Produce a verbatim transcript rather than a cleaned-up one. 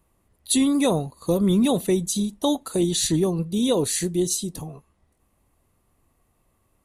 军用和民用飞机都可以使用离有识别系统。